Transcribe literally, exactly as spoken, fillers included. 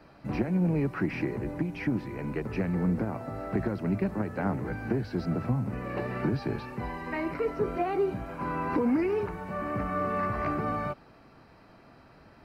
Genuinely appreciate it. Be choosy and get Genuine Bell. Because when you get right down to it, this isn't the phone. This is. Merry Christmas, Daddy. For me?